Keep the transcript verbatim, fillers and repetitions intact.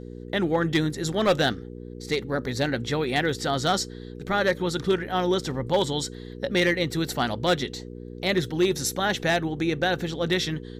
and Warren Dunes is one of them. State Representative Joey Andrews tells us the project was included on a list of proposals that made it into its final budget. Andrews believes the splash pad will be a beneficial addition